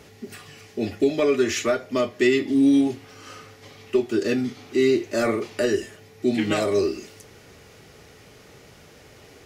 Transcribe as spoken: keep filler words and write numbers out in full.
Und Bummerl, das schreibt man B U M M E R L. Bummerl. Genau.